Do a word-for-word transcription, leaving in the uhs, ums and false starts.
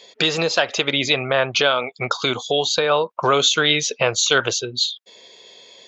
Business activities in Manjung include wholesale, groceries, and services.